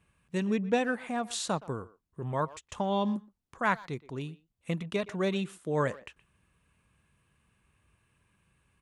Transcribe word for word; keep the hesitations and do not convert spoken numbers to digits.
"Then we'd better have supper," remarked Tom practically, "and get ready for it."